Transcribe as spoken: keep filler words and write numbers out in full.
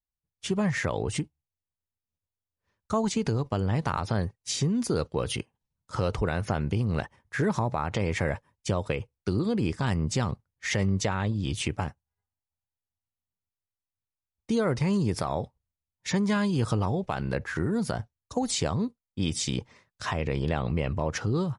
去办手续。高希德本来打算亲自过去，可突然犯病了，只好把这事儿交给得力干将申嘉义去办。第二天一早，申嘉义和老板的侄子高强一起开着一辆面包车